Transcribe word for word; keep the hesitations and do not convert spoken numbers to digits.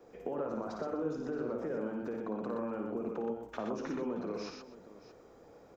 Horas más tarde, desgraciadamente, encontraron el cuerpo a dos kilómetros.